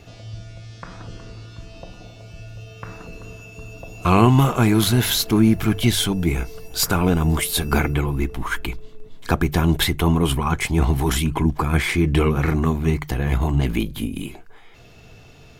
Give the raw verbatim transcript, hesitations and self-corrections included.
Alma a Josef stojí proti sobě, stále na mužce Gardelovy pušky. Kapitán přitom rozvláčně hovoří k Lukáši Dlrnovi, kterého nevidí.